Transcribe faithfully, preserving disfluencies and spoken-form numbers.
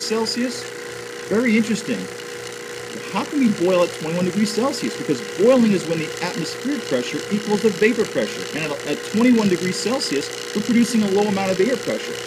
Celsius? Very interesting. How can we boil at twenty-one degrees Celsius? Because boiling is when the atmospheric pressure equals the vapor pressure. And at, at twenty-one degrees Celsius, we're producing a low amount of air pressure.